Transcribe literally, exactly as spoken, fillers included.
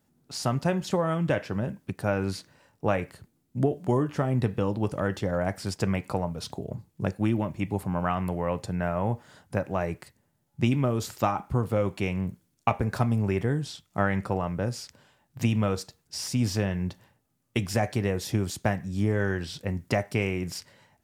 sometimes to our own detriment, because like what we're trying to build with R T R X is to make Columbus cool. Like we want people from around the world to know that like the most thought-provoking up-and-coming leaders are in Columbus. The most seasoned executives who have spent years and decades